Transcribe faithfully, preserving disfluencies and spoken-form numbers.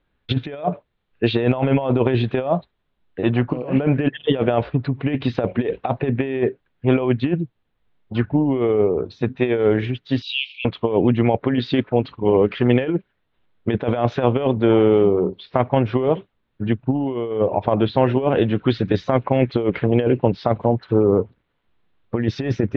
G T A. J'ai énormément adoré G T A. Et du coup, dans le Ouais. même délire, il y avait un free-to-play qui s'appelait A P B Reloaded. Du coup, euh, c'était euh, justicier contre, ou du moins policier contre euh, criminel. Mais tu avais un serveur de cinquante joueurs. Du coup, euh, enfin de cent joueurs. Et du coup, c'était cinquante euh, criminels contre cinquante euh, policiers. C'était